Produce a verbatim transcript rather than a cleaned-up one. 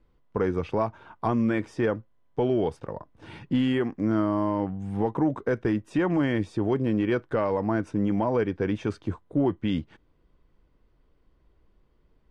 произошла аннексия полуострова. И э, вокруг этой темы сегодня нередко ломается немало риторических копий.